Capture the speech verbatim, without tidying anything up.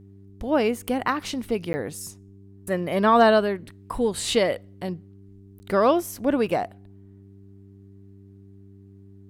Boys get action figures and, and all that other cool shit. And girls, what do we get?